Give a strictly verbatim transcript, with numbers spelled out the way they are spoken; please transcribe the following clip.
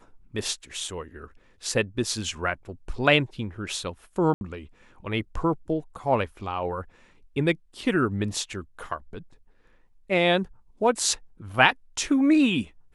Mister Sawyer," said Missus Rattle, planting herself firmly on a purple cauliflower in the Kidderminster carpet. "And what's that to me?"